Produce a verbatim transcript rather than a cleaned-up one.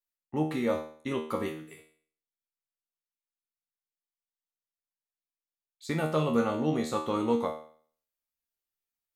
Lukija Ilkka Villi. Sinä talvena lumi satoi loka.